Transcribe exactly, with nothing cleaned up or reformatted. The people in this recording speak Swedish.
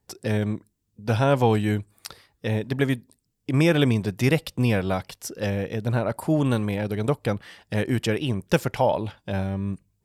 eh, det här var ju, eh, det blev ju mer eller mindre direkt nedlagt. Eh, den här aktionen med Erdogan-dockan eh, utgör inte förtal. Eh,